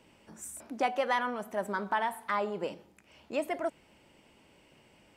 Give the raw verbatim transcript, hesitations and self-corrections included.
Ya quedaron nuestras mamparas A y B. Y este proceso